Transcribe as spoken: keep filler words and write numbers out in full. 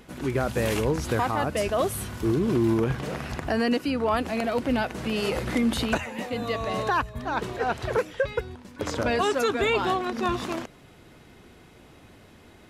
We got bagels. They're hot. Hot, hot bagels. Ooh. And then if you want, I'm gonna open up the cream cheese and you can dip it. Let's try. But it's oh, so it's a bagel, Natasha.